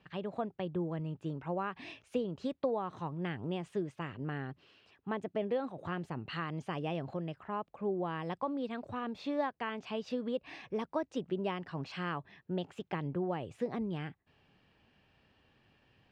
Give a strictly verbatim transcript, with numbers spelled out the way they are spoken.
ให้ทุกคนไปดูกันจริงๆเพราะว่าสิ่งที่ตัวของหนังเนี่ยสื่อสารมามันจะเป็นเรื่องของความสัมพันธ์สายใยของคนในครอบครัวแล้วก็มีทั้งความเชื่อการใช้ชีวิตแล้วก็จิตวิญญาณของชาวเม็กซิกันด้วยซึ่งอันเนี้ย